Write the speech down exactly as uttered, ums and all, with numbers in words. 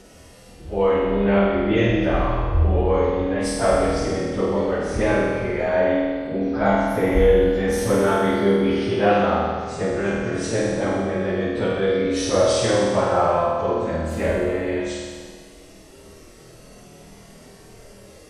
o en una vivienda o en un establecimiento comercial que hay un cartel de zona videovigilada, siempre presenta un elemento de disuasión para potenciales